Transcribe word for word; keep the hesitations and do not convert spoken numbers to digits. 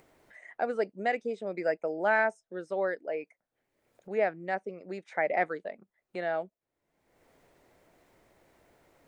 I was like, medication would be like the last resort. Like, we have nothing. We've tried everything, you know?